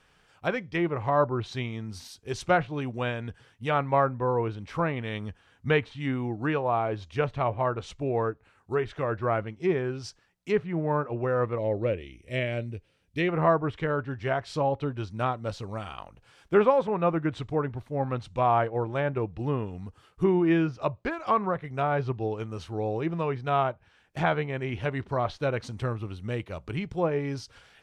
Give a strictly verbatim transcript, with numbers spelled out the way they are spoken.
I think David Harbour scenes, especially when Jan Mardenborough is in training, makes you realize just how hard a sport race car driving is if you weren't aware of it already. And David Harbour's character, Jack Salter, does not mess around. There's also another good supporting performance by Orlando Bloom, who is a bit unrecognizable in this role, even though he's not having any heavy prosthetics in terms of his makeup. But he plays